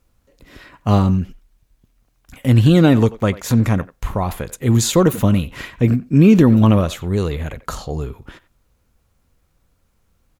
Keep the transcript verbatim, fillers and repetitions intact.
Um, and he and I looked like some kind of prophets. It was sort of funny. Like neither one of us really had a clue.